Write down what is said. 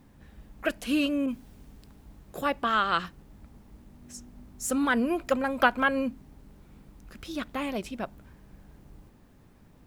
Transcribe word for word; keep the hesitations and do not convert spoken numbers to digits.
กระทิงควายป่าสมันกำลังกลัดมันคือพี่อยากได้อะไรที่แบบ